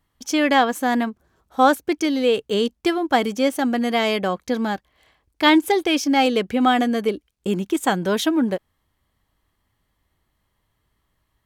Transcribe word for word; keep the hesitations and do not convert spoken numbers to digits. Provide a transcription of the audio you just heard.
ആഴ്ചയുടെ അവസാനം ഹോസ്പിറ്റലിലെ ഏറ്റവും പരിചയസമ്പന്നരായ ഡോക്ടർമാർ കൺസൾട്ടേഷനായി ലഭ്യമാണെന്നതിൽ എനിക്ക് സന്തോഷമുണ്ട്.